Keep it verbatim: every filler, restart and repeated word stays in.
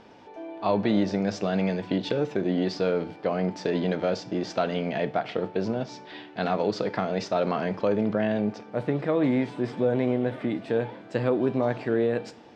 I'll be using this learning in the future through the use of going to university studying a Bachelor of Business, and I've also currently started my own clothing brand. I think I'll use this learning in the future to help with my career.